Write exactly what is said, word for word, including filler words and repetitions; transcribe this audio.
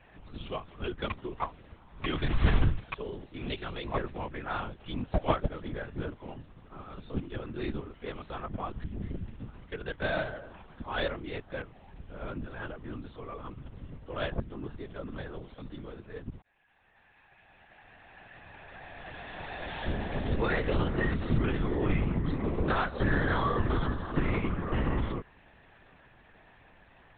Welcome to Building. So இன்னைக்கு நம்ம எங்க இருக்கோம் அப்படின்னா கிங்ஸ் பார்க் அப்படிங்கிற இடத்துல இருக்கோம். ஸோ இங்கே வந்து இது ஒரு ஃபேமஸான பார்க், கிட்டத்தட்ட ஆயிரம் ஏக்கர் அந்த லேண்ட் அப்படின்னு வந்து சொல்லலாம். தொள்ளாயிரத்தி தொண்ணூற்றி எட்டு அந்த மாதிரி ஏதோ சம்திங் வருது.